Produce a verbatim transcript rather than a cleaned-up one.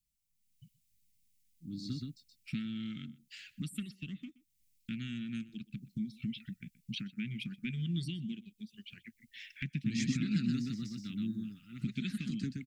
بالظبط. ف بس انا الصراحه انا انا المرتبات في مصر مش عاجباني مش عاجباني مش عاجباني والنظام برضه في مصر مش عاجبني. حته مش مجال الهندسه بس ده عموما. انا كنت لسه قلت